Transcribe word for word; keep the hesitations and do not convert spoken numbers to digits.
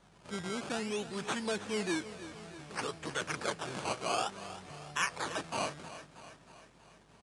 不動産をぶちまける。ちょっとだけだ、コンパが。